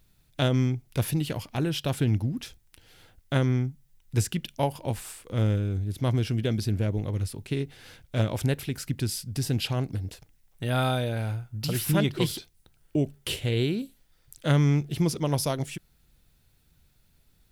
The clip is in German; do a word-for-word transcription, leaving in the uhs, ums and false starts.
Ähm, da finde ich auch alle Staffeln gut. Ähm, das gibt auch auf, äh, jetzt machen wir schon wieder ein bisschen Werbung, aber das ist okay. Äh, auf Netflix gibt es Disenchantment. Ja, ja, ja. Die Hab ich fand nie geguckt. ich okay. Ähm, ich muss immer noch sagen,